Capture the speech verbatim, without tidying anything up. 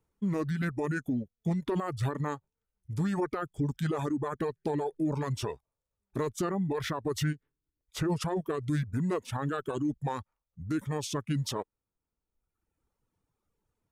नदीले बनेको कुन्तला झरना दुईवटा खुड्किलाहरूबाट तल ओर्लन्छ र चरम वर्षापछि छेउछाउका दुई भिन्न छाँगाका रूपमा देख्न सकिन्छ।